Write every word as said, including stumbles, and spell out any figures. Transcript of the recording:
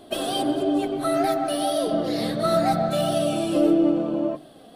You're all I need, all I need.